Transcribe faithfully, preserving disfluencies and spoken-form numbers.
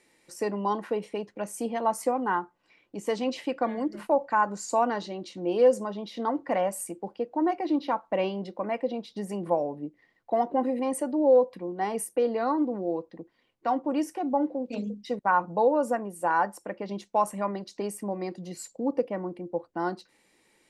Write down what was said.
O ser humano foi feito para se relacionar. E se a gente fica muito uhum. focado só na gente mesmo, a gente não cresce. Porque como é que a gente aprende, como é que a gente desenvolve? Com a convivência do outro, né? Espelhando o outro. Então, por isso que é bom cultivar Sim. boas amizades, para que a gente possa realmente ter esse momento de escuta, que é muito importante.